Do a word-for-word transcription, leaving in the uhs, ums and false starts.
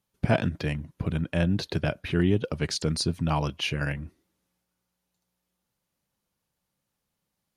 Patenting put an end to that period of extensive knowledge sharing.